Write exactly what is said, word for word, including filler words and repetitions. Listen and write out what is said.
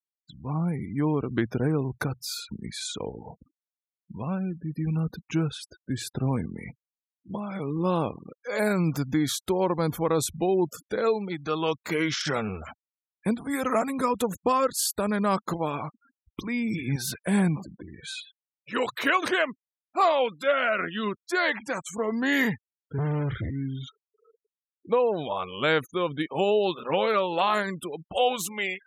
Why your betrayal cuts me so? Why did you not just destroy me? My love, end this torment for us both. Tell me the location. And we are running out of parts, Tanenaqua. Please end this. You killed him? How dare you take that from me? There is no one left of the old royal line to oppose me.